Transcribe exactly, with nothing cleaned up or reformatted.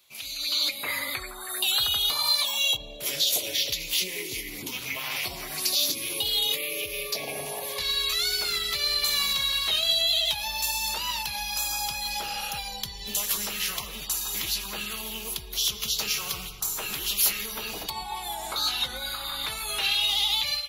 Superstition, lose a feel.